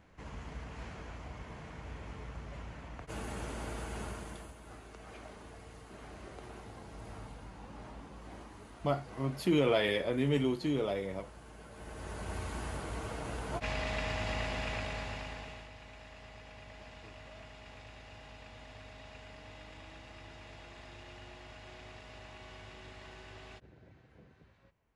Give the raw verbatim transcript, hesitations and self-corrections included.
มามันชื่ออะไรอันนี้ไม่รู้ชื่ออะไรไงครับ